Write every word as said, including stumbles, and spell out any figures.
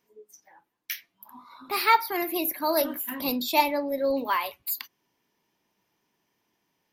Perhaps one of his colleagues can shed a little light.